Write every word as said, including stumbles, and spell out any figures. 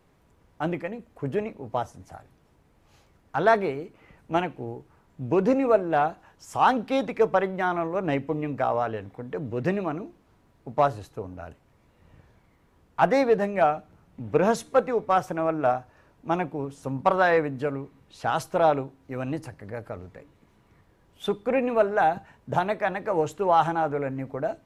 అందుకని కుజుని ఉపాసించాలి. అలాగే మనకు బుధుని వల్ల సాంకేతిక పరిజ్ఞానంలో నైపుణ్యం కావాలి అనుకుంటే బుధుని మనం ఉపాసిస్తూ ఉండాలి. అదేవిధంగా బృహస్పతి ఉపాసన వల్ల మనకు సంప్రదాయ విద్యలు, శాస్త్రాలు ఇవన్నీ చక్కగా కలుగుతాయి. శుక్రుని వల్ల ధన కనక వస్తు వాహనాదులన్నీ కూడా